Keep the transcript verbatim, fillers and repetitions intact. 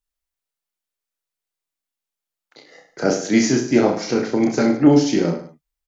Castries ist die Hauptstadt von Saint Lucia.